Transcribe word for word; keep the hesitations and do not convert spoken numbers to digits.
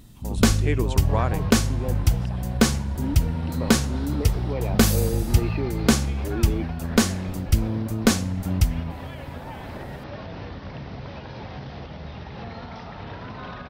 Oh, the potatoes are rotting. Voilà, euh, mais je, je l'ai.